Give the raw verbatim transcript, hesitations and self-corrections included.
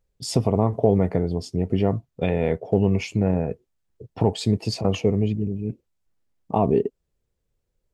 Sıfırdan kol mekanizmasını yapacağım. Ee, kolun üstüne proximity sensörümüz gelecek. Abi